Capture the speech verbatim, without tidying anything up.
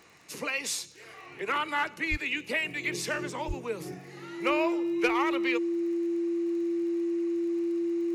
place. It ought not be that you came to get service over with. No, there ought to be a